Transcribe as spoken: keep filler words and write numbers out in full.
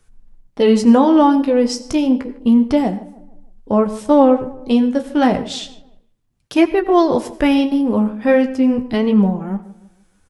There is no longer a sting in death or thorn in the flesh, capable of paining or hurting anymore.